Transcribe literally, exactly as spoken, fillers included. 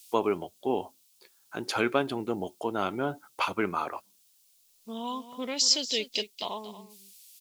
국밥을 먹고 한 절반 정도 먹고 나면 밥을 말어. 아, 그럴 수도 있겠다.